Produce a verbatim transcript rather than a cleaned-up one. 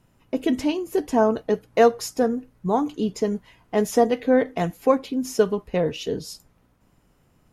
It contains the town of Ilkeston, Long Eaton and Sandaker and fourteen civil parishes.